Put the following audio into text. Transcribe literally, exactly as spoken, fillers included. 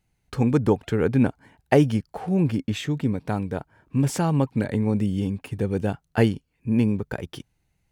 ꯊꯣꯡꯕ ꯗꯣꯛꯇꯔ ꯑꯗꯨꯅ ꯑꯩꯒꯤ ꯈꯣꯡꯒꯤ ꯏꯁꯨꯒꯤ ꯃꯇꯥꯡꯗ ꯃꯁꯥꯃꯛꯅ ꯑꯩꯉꯣꯟꯗ ꯌꯦꯡꯈꯤꯗꯕꯗ ꯑꯩ ꯅꯤꯡꯕ ꯀꯥꯏꯈꯤ꯫